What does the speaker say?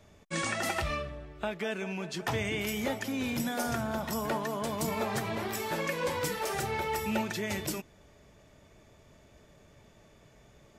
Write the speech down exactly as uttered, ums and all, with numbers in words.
अगर मुझ पे यकीन ना हो मुझे तुम